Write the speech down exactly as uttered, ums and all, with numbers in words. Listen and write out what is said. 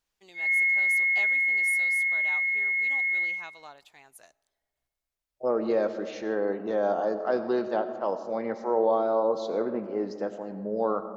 New Mexico, so everything is so spread out here. We don't really have a lot of transit. Oh yeah, for sure. Yeah, I, I lived out in California for a while, so everything is definitely more